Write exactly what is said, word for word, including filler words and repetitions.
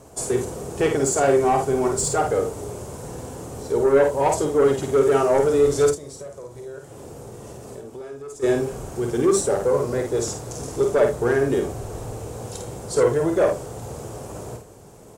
They've taken the siding off and they want it stuccoed. So we're also going to go down over the existing stucco here and blend this in with the new stucco and make this look like brand new. So here we go.